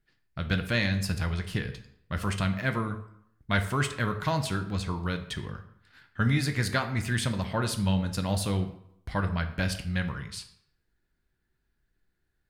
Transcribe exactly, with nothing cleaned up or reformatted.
I've been a fan since I was a kid. My first time ever, my first ever concert was her Red tour. Her music has gotten me through some of the hardest moments and also part of my best memories.